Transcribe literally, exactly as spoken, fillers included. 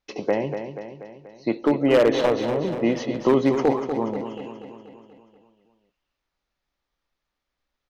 Bem, se tu vieres sozinho, disse dos infortúnios.